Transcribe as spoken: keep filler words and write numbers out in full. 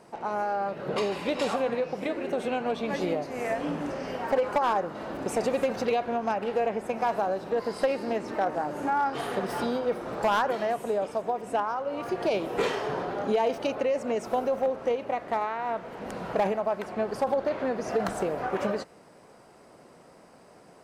Ah, o Vitor Júnior ligou, cobriu o Vitor Júnior hoje em hoje dia. Em dia. Falei, claro, eu só tive tempo de ligar pro meu marido, eu era recém-casada, eu devia ter seis meses de casada. Nossa. Ele, claro, né? Eu falei, eu só vou avisá-lo e fiquei. E aí fiquei três meses. Quando eu voltei pra cá, pra renovar visto, eu só voltei porque meu visto venceu. Eu tinha visto